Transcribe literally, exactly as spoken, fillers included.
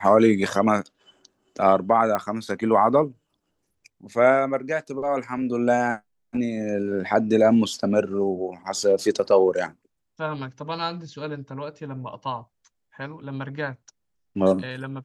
حوالي يجي خمس أربعة خمسة كيلو عضل. فرجعت بقى والحمد لله يعني لحد الآن مستمر وحصل في تطور يعني. فاهمك. طب انا عندي سؤال، انت دلوقتي لما قطعت حلو لما رجعت آه. إيه لما